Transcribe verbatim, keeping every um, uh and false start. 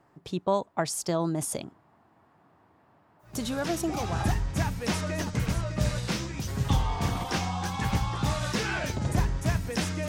people are still missing. Did you ever think, oh, wow.